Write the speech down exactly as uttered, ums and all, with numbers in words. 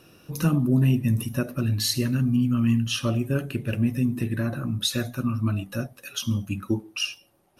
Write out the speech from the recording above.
Compta amb una identitat valenciana mínimament sòlida que permeta integrar amb certa normalitat els nouvinguts.